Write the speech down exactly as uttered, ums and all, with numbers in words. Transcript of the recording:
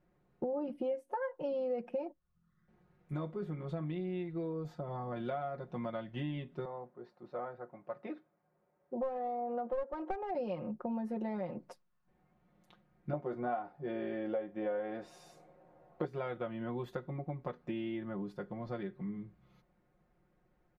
Uy, ¿fiesta? ¿Y de qué? No, pues unos amigos, a bailar, a tomar alguito, pues tú sabes, a compartir. Bueno, pero cuéntame bien cómo es el evento. No, pues nada, eh, la idea es, pues la verdad a mí me gusta como compartir, me gusta como salir con,